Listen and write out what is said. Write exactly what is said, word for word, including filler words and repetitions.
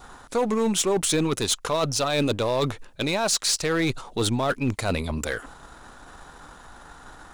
Feldblum slopes in with his cod's eye and the dog, and he asks Terry, was Martin Cunningham there?